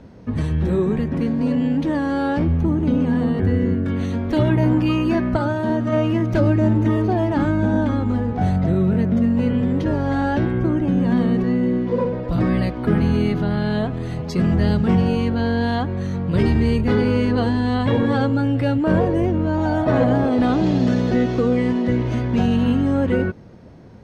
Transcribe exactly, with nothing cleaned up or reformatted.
தூரத்தில் நின்றால் புரியாது, தொடங்கிய பாதையில் தொடர்ந்து வராமல் தூரத்தில் நின்றால் புரியாது. பவளக்குடியேவா சிந்தாமணியேவா மணிமேகலேவா மங்கமாலேவா, நான் ஒரு குழந்தை நீ ஒரு